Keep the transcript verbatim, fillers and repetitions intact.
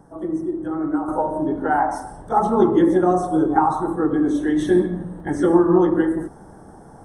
How things get done and not fall through the cracks. God's really gifted us with a pastor for administration, and so we're really grateful